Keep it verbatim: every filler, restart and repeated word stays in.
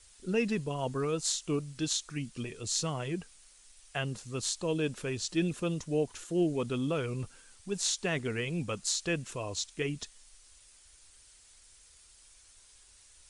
Lady Barbara stood discreetly aside, and the stolid-faced infant walked forward alone, with staggering but steadfast gait.